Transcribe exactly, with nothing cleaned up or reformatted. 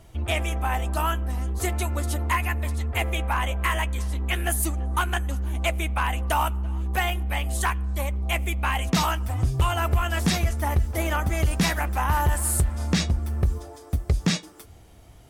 Everybody gone bad. Situation, aggravation. Everybody allegation. In the suit, on the news. Everybody dog. Bang, bang, shot dead. Everybody's gone bad. All I wanna say is that they don't really care about us.